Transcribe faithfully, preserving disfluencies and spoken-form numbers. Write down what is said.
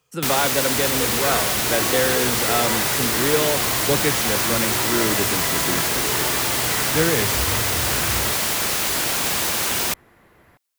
The vibe that I'm getting as well, that there is um, some real bookishness running through this institution. There is.